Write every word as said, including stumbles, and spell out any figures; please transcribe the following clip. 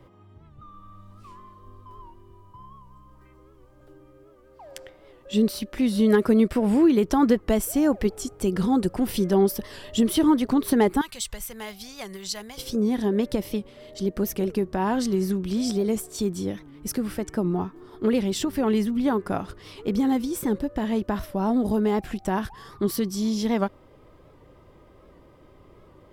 Je ne suis plus une inconnue pour vous, il est temps de passer aux petites et grandes confidences. Je me suis rendu compte ce matin que je passais ma vie à ne jamais finir mes cafés. Je les pose quelque part, je les oublie, je les laisse tiédir. Est-ce que vous faites comme moi ? On les réchauffe et on les oublie encore. Eh bien la vie c'est un peu pareil parfois, on remet à plus tard, on se dit j'irai voir.